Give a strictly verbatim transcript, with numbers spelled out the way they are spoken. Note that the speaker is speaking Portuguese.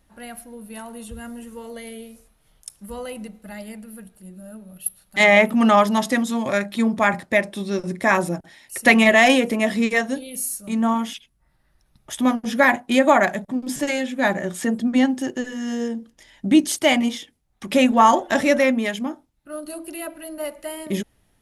praia fluvial e jogamos vôlei, vôlei de praia, é divertido, eu gosto É também. como nós, nós temos um- aqui um parque perto de, de casa que tem Sim, areia, tem a rede e isso. nós costumamos jogar. E agora comecei a jogar recentemente eh, beach ténis, porque é igual, a rede é a mesma. Pronto, eu queria aprender E ténis.